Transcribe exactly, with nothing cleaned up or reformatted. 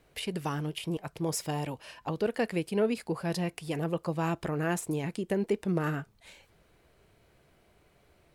vánoční atmosféru. Autorka květinových kuchařek Jana Vlková pro nás nějaký ten tip má.